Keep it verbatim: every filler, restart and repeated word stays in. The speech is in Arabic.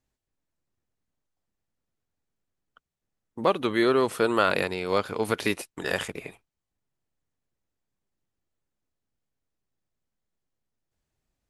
برضه بيقولوا فيلم يعني واخد اوفر ريتد من الاخر يعني.